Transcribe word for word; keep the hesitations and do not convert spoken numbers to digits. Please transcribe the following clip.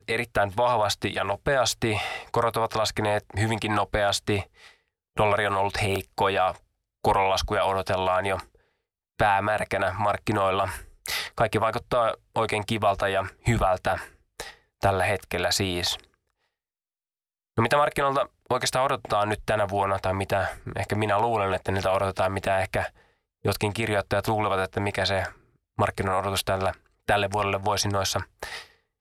erittäin vahvasti ja nopeasti. Korot ovat laskeneet hyvinkin nopeasti. Dollari on ollut heikko ja koronlaskuja odotellaan jo päämärkänä markkinoilla. Kaikki vaikuttaa oikein kivalta ja hyvältä tällä hetkellä siis. No mitä markkinoilta oikeastaan odotetaan nyt tänä vuonna, tai mitä ehkä minä luulen, että niiltä odotetaan, mitä ehkä jotkin kirjoittajat luulevat, että mikä se markkinoiden odotus tällä, tälle vuodelle voisi noissa